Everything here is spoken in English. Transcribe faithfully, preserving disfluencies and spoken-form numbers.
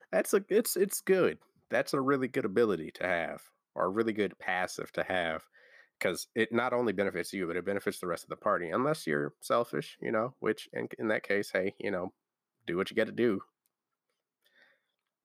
That's a it's it's good. That's a really good ability to have, or a really good passive to have, because it not only benefits you, but it benefits the rest of the party. Unless you're selfish, you know, which in, in that case, hey, you know, do what you got to do.